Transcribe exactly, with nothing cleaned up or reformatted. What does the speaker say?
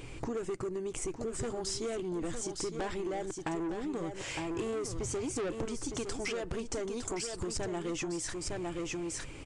School of Economics et conférencier à l'université Bar-Ilan à Londres et spécialiste de la politique étrangère britannique en ce qui concerne la région Israël.